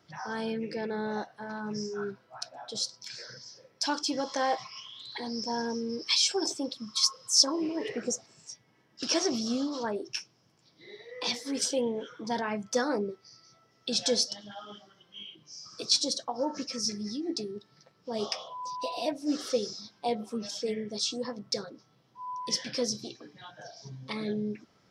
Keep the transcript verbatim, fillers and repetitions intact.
I am gonna um, just talk to you about that, and um, I just want to thank you just so much, because because of you, like, everything that I've done is just, it's just all because of you, dude. Like, everything, everything that you have done is because of you, and